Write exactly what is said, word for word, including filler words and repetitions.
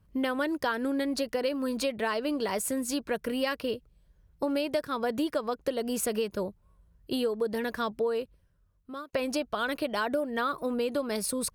नवंनि क़ानूननि जे करे मुंहिंजे driving licence जी प्रक्रिया खे उमेद खां वधीक वक़्तु लॻी सघे थो। इहो ॿुधण खां पोइ मां पंहिंजे पाण खे ॾाढो नाउमेदो महसूसु